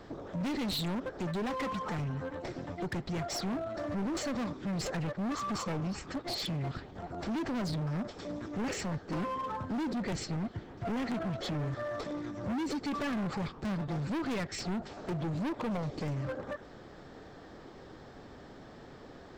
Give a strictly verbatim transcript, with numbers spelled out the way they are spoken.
des régions et de la capitale. Okapi Action, pour en savoir plus avec nos spécialistes sur les droits humains, la santé, l'éducation, l'agriculture. N'hésitez pas à nous faire part de vos réactions et de vos commentaires.